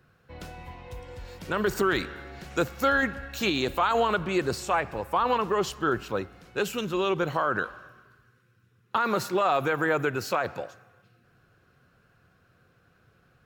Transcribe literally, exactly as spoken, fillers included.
Number three, the third key, if I want to be a disciple, if I want to grow spiritually, this one's a little bit harder. I must love every other disciple.